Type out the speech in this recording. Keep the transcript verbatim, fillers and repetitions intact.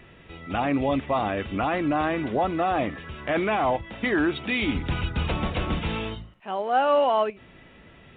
nine one five, nine nine one nine. And now, here's Dee. Hello, all